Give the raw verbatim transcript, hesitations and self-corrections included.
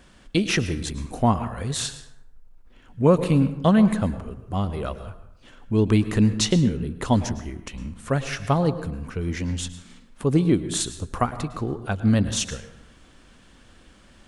Each of these inquiries, working unencumbered by the other, will be continually contributing fresh valid conclusions for the use of the practical administrator.